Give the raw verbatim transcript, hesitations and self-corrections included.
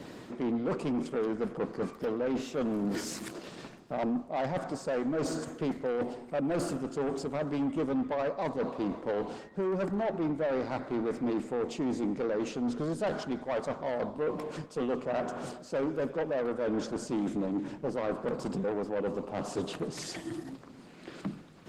been looking through the book of Galatians. Um, I have to say, most people, uh, most of the talks have been given by other people who have not been very happy with me for choosing Galatians, because it's actually quite a hard book to look at. So they've got their revenge this evening, as I've got to deal with one of the passages.